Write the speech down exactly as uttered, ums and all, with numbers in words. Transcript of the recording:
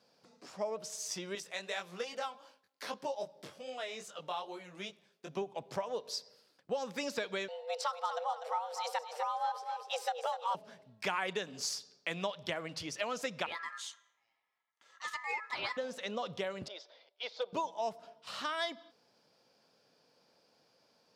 Proverbs series, and they have laid down a couple of points about when we read the book of Proverbs. One of the things that when we talk about the book of Proverbs is that Proverbs is a book of guidance and not guarantees. Everyone say guidance. Guidance and not guarantees. It's a book of high